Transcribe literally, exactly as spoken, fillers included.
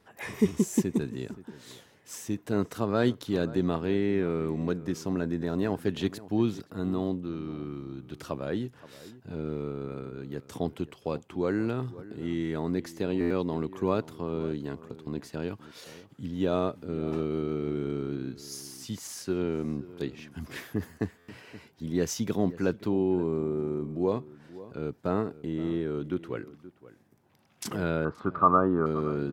C'est-à-dire? C'est un travail qui a démarré euh, au mois de décembre l'année dernière. En fait, j'expose un an de, de travail. Euh, il y a trente-trois toiles. Et en extérieur, dans le cloître, euh, il y a un cloître en extérieur, il y a euh, six... Euh, je sais même plus. Il y a six grands plateaux euh, bois euh, peints et euh, deux toiles. Euh, ce travail euh,